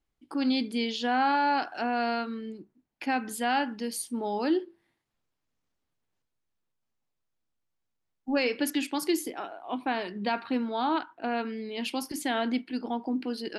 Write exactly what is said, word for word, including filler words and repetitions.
Je connais déjà euh, Kabza de Small. Oui, parce que je pense que c'est, euh, enfin, d'après moi, euh, je pense que c'est un des plus grands compositeurs,